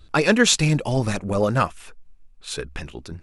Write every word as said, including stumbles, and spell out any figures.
"I understand all that well enough," said Pendleton.